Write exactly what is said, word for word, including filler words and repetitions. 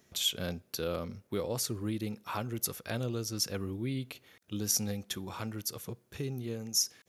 And um, we're also reading hundreds of analyses every week, listening to hundreds of opinions,